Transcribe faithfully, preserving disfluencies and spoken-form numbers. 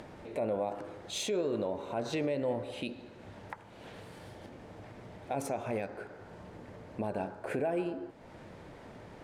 たのは週の初めの日、朝早く、まだ暗い